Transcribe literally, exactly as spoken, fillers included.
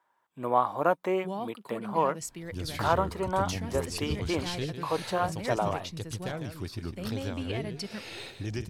ᱱᱚᱣᱟ ᱦᱚᱨᱟᱛᱮ ᱢᱤᱫᱴᱮᱱ ᱦᱚᱲ ᱜᱷᱟᱨᱚᱸᱡᱽ ᱨᱮᱱᱟᱜ ᱡᱟᱹᱥᱛᱤ ᱫᱤᱱ ᱠᱷᱚᱨᱪᱟ ᱪᱟᱞᱟᱣᱟᱭ᱾